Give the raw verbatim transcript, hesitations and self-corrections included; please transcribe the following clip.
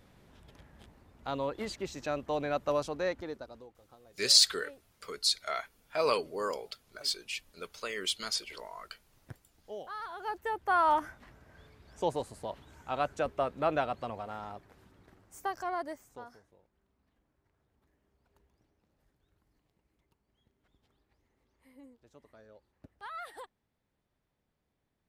あの意識してちゃんと狙った場所で切れたかどうか考えて。This script puts a Hello World message in the player's message log. お、あ、上がっちゃった。そうそうそうそう、上がっちゃった。なんで上がったのかな。下からですか。そうそうそう。じゃあちょっと変えよう。あ